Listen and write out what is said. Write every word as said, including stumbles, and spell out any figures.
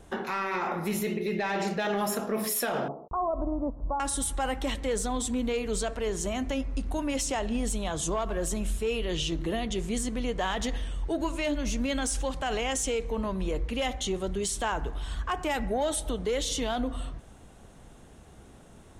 a visibilidade da nossa profissão. Ao abrir espaços para que artesãos mineiros apresentem e comercializem as obras em feiras de grande visibilidade, o governo de Minas fortalece a economia criativa do estado. Até agosto deste ano,